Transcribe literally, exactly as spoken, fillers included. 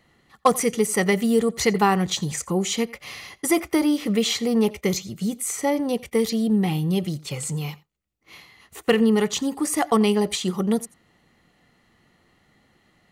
Ocitli se ve víru předvánočních zkoušek, ze kterých vyšli někteří více, někteří méně vítězně. V prvním ročníku se o nejlepší hodnocení